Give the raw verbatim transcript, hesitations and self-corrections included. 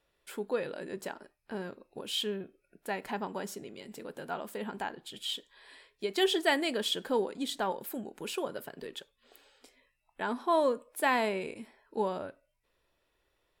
出柜了，就讲呃，我是在开放关系里面，结果得到了非常大的支持。也就是在那个时刻，我意识到我父母不是我的反对者。然后在我